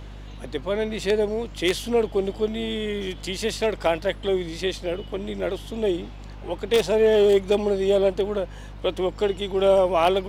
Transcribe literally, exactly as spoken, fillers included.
మద్యపాన నిషేధము చేస్తున్నాడు, కొన్ని కొన్ని తీసేసినాడు, కాంట్రాక్ట్లో తీసేసినాడు, కొన్ని నడుస్తున్నాయి. ఒకటేసారి ఎగ్జామ్ తీయాలంటే కూడా ప్రతి ఒక్కరికి కూడా వాళ్ళకు